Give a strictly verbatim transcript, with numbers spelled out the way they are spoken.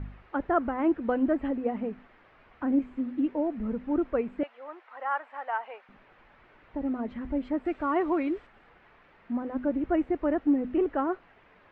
आता बँक बंद झाली आहे आणि सीईओ भरपूर पैसे घेऊन फरार झाला आहे. तर माझ्या पैशाचे काय होईल? मला कधी पैसे परत मिळतील का?